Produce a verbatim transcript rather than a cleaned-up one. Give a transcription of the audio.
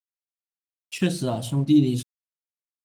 确实啊，兄弟，你